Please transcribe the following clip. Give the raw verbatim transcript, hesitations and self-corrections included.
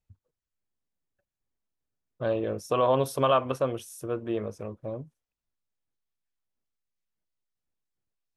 ايوه، بس لو هو نص ملعب مثلا مش هتستفاد بيه مثلا، فاهم.